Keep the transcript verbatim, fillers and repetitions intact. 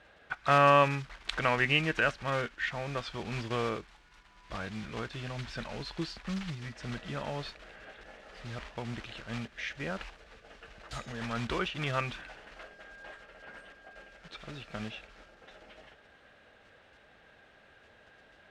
Ähm, genau, wir gehen jetzt erstmal schauen, dass wir unsere beiden Leute hier noch ein bisschen ausrüsten. Wie sieht es denn mit ihr aus? Sie hat augenblicklich ein Schwert. Packen wir mal einen Dolch in die Hand. Das weiß ich gar nicht.